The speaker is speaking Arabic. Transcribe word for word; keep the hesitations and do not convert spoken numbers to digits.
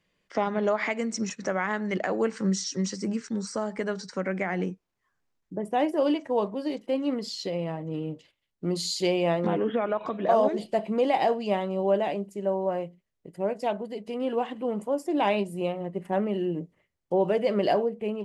فاهمة؟ اللي هو حاجة انت مش متابعاها من الأول، فمش مش هتيجي في نصها كده وتتفرجي عليه. بس عايزة اقولك هو الجزء التاني مش يعني مش يعني معلوش علاقة اه مش بالأول. تكملة قوي يعني. هو لا، انت لو اتفرجتي على الجزء التاني لوحده منفصل عادي يعني هتفهمي ال... هو بادئ من الاول تاني